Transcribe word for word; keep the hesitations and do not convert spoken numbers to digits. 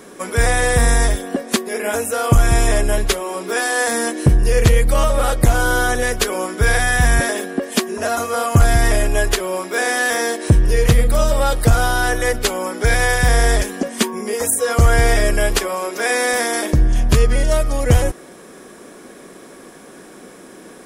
Ranza wena jombe, Jericho bakale jombe, lava wena jombe, Jericho bakale jombe, mise wena jombe, baby la